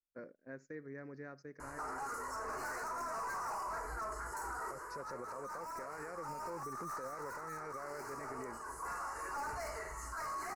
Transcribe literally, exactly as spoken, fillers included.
अ, ऐसे ही भैया मुझे आपसे एक राय लेनी थी भैया क्या किया जाए। अच्छा अच्छा, बताओ बताओ क्या यार, मैं तो बिल्कुल तैयार बैठा हूँ यार राय वाय देने के लिए।